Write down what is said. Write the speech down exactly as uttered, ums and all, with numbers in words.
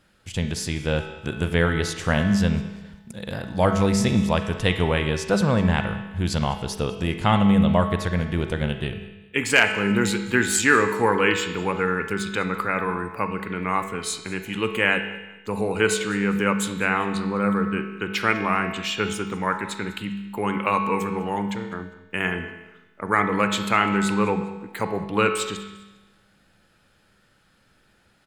Interesting to see the, the, the various trends, and it largely seems like the takeaway is, it doesn't really matter who's in office, though. The economy and the markets are going to do what they're going to do. Exactly, and there's there's zero correlation to whether there's a Democrat or a Republican in office. And if you look at the whole history of the ups and downs and whatever, the, the trend line just shows that the market's going to keep going up over the long term. And around election time, there's a little a couple blips, just